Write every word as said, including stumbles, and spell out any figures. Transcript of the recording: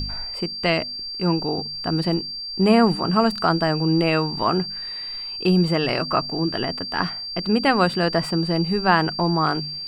sitten jonkun tämmöisen neuvon? Haluaisitko antaa jonkun neuvon ihmiselle, joka kuuntelee tätä? Että miten voisi löytää semmoisen hyvän oman